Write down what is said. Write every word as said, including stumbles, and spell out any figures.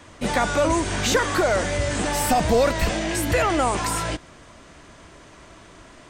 kapelu Shocker. Support Stillnox.